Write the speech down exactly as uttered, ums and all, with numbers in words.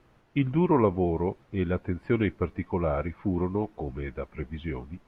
Il duro lavoro e l'attenzione ai particolari furono, come da previsioni